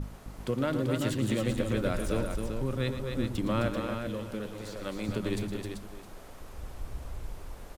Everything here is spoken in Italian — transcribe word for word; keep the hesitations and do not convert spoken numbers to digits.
Tornando invece esclusivamente a Predazzo, occorre ultimare l'opera di risanamento delle strutture.